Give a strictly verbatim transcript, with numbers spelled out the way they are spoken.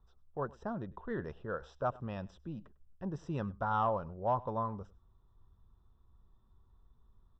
for it sounded queer to hear a stuffed man speak, and to see him bow and walk along the